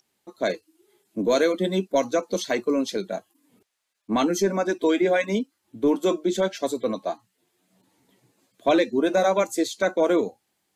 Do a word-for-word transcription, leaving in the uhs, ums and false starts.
হয় গড়ে ওঠেনি পর্যাপ্ত সাইক্লোন শেল্টার, মানুষের মাঝে তৈরি হয়নি দুর্যোগ বিষয়ক সচেতনতা, ফলে ঘুরে দাঁড়াবার চেষ্টা করেও